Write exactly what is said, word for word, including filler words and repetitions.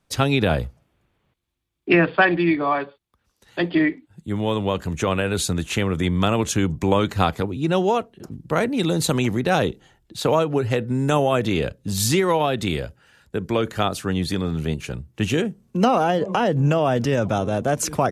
Tangi Day. Yeah, same to you guys. Thank you. You're more than welcome. John Edison, the chairman of the Manawatu Blow Car Club. You know what, Braden, you learn something every day. So I would had no idea, zero idea, that blow carts were a New Zealand invention. Did you? No, I I had no idea about that. That's quite